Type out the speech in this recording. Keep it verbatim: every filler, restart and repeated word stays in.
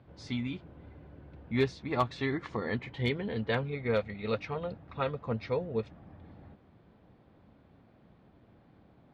C D, U S B auxiliary for entertainment, and down here you have your electronic climate control with